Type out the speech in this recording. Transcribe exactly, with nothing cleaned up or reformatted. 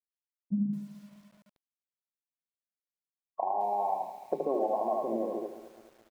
嗯。哦，这个我好像是没有。